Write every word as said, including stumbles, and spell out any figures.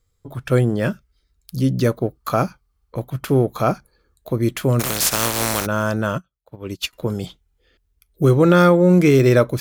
okutonnya gijja kukka okutuuka ku bitundu nsanvu munaana ku buli kikumi. We bunaawungeerera ku